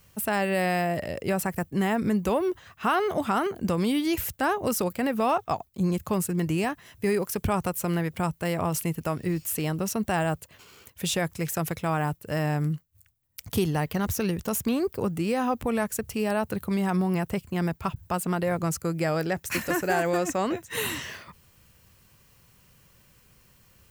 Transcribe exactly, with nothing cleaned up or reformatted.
Så här, jag har sagt att nej, men de, han och han, de är ju gifta och så kan det vara. Ja, inget konstigt med det. Vi har ju också pratat som när vi pratade i avsnittet om utseende och sånt där, att försökt liksom förklara att eh, killar kan absolut ha smink och det har Polly accepterat, och det kommer ju här många teckningar med pappa som hade ögonskugga och läppstift och sådär och sånt.